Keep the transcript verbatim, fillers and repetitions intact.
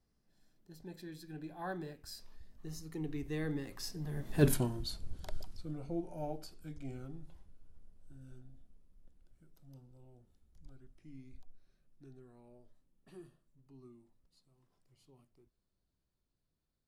This mixer is going to be our mix. This is going to be their mix in their headphones. So I'm going to hold Alt again and hit the one little letter P. And then they're all blue, so they're selected.